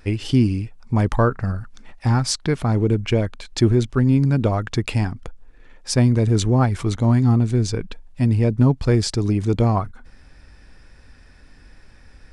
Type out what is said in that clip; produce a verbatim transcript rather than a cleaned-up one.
He, my partner, asked if I would object to his bringing the dog to camp, saying that his wife was going on a visit and he had no place to leave the dog.